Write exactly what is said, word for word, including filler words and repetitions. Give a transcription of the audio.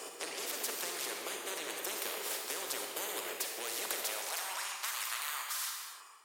And even to things you might not even think of, they'll do all of it while you can tell